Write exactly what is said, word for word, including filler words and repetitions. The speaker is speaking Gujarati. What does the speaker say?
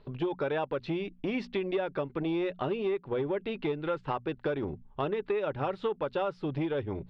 કબજો કર્યા પછી ઈસ્ટ ઇન્ડિયા કંપનીએ અહીં એક વહીવટી કેન્દ્ર સ્થાપિત કર્યું અને તે અઢારસો પચાસ સુધી રહ્યું.